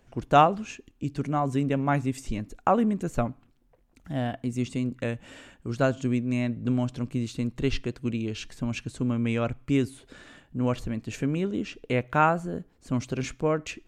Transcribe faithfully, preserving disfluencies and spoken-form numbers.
cortá-los e torná-los ainda mais eficientes. A alimentação. Uh, existem, uh, os dados do I N E demonstram que existem três categorias que são as que assumem maior peso no orçamento das famílias. É a casa, são os transportes